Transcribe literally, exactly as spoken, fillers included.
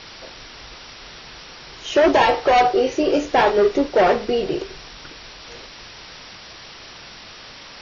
Show that chord A C is parallel to chord B D.